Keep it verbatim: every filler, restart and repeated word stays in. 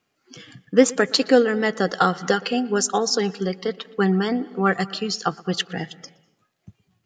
This particular method of ducking was also inflicted when men were accused of witchcraft.